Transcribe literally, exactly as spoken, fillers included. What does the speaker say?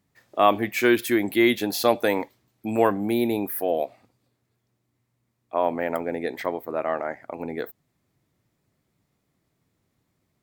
um, who chose to engage in something more meaningful. Oh man, I'm going to get in trouble for that, aren't I? I'm going to get